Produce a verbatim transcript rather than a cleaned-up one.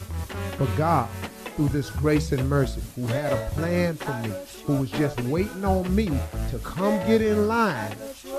But God, through this grace and mercy, who had a plan for me, who was just waiting on me to come get in line